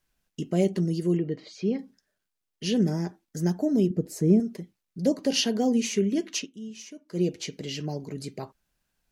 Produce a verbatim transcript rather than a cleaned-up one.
И поэтому его любят все – жена, знакомые и пациенты. Доктор шагал еще легче и еще крепче прижимал к груди покойника.